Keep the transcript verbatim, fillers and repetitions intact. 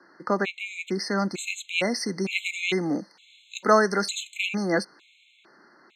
Κοδοτήσεων της ΕΣΥΔ μου. Πρόεδρος της κοινωνίας